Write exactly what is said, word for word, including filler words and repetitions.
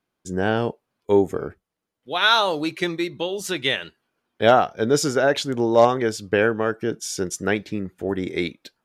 is now over. Wow, we can be bulls again. Yeah, and this is actually the longest bear market since nineteen forty-eight.